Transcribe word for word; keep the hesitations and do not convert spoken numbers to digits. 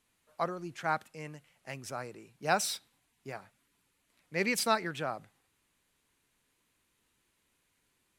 utterly trapped in anxiety. Yes? Yeah. Maybe it's not your job.